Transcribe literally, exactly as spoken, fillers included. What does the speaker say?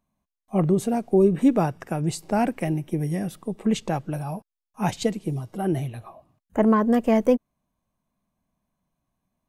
और दूसरा, कोई भी बात का विस्तार कहने की बजाय उसको फुल स्टॉप लगाओ, आश्चर्य की मात्रा नहीं लगाओ। परमात्मा कहते